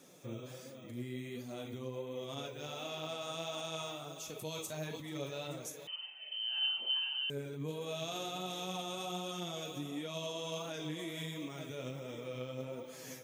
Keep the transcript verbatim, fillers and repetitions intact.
بی حد و عدد شفا ته پیاله است بود یا علی مدد